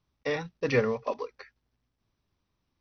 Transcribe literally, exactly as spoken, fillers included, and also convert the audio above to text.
and the general public.